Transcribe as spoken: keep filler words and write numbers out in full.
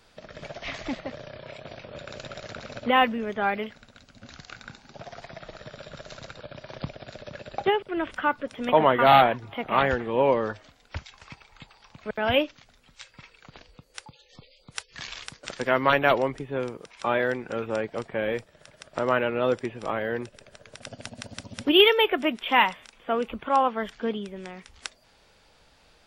That would be retarded. I don't have enough copper to make. Oh my god! Iron galore. Really? Like I mined out one piece of iron. I was like, okay. I mined out another piece of iron. We need to make a big chest so we can put all of our goodies in there.